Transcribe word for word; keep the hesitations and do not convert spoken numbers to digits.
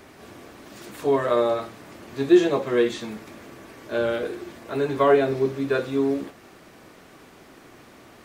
for a division operation, uh, an invariant would be that you